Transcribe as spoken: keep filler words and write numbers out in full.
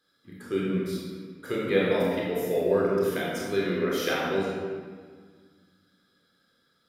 You couldn't couldn't get enough people forward, defensively, we were a shambles.